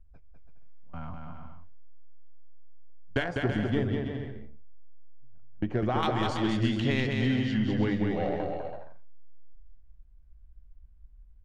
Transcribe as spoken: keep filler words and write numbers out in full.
Wow. That's, That's the beginning. beginning. Because, because obviously he can't use you the way you are.